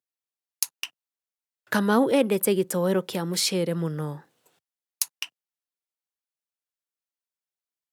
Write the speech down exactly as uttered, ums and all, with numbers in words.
Kamau endete gĩtowero kĩa mũcere mũno.